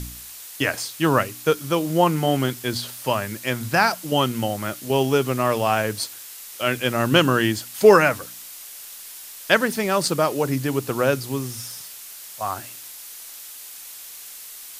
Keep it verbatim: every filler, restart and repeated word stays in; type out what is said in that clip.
Yes, you're right. The the one moment is fun, and that one moment will live in our lives, uh, in our memories forever. Everything else about what he did with the Reds was fine.